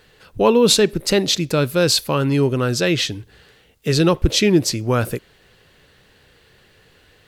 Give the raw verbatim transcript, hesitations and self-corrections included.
while also potentially diversifying the organisation, is an opportunity worth it.